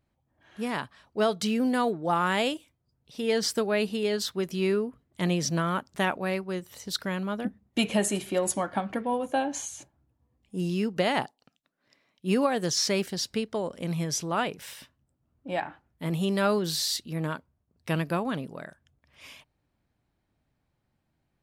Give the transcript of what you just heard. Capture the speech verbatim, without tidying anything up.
Yeah. Well, do you know why he is the way he is with you and he's not that way with his grandmother? Because he feels more comfortable with us? You bet. You are the safest people in his life. Yeah. And he knows you're not going to go anywhere.